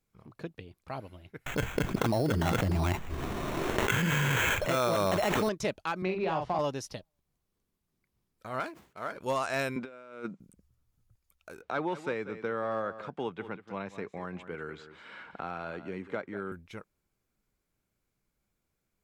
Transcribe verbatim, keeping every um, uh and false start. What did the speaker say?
Could be, probably. I'm old enough anyway. Oh. Excellent, excellent tip. Uh, maybe I'll follow this tip. All right, all right. Well, and uh, I will I say, say that, that there are a couple of different, when I say orange bitters, uh, you know, you've got your...